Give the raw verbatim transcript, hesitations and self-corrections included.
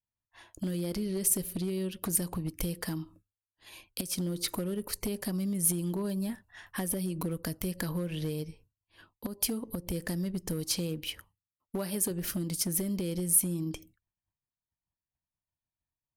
nooyaririra esefuriya ei orikuza kubiteekamu. Eki nookikora orikuteekamu emizingonya haza ahaiguru okateekaho orureere, otyo oteekamu ebitookye ebyo, waaheza obifundikize endeere ezindi.